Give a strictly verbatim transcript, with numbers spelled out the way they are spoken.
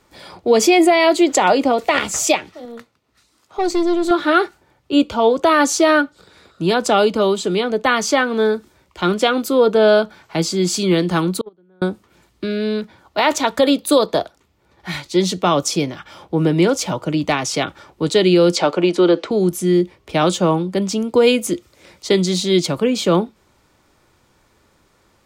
我现在要去找一头大象。嗯，后先生就说，哈，一头大象？你要找一头什么样的大象呢？糖浆做的还是杏仁糖做的呢？嗯，我要巧克力做的。哎，真是抱歉啊，我们没有巧克力大象，我这里有巧克力做的兔子、瓢虫跟金龟子，甚至是巧克力熊。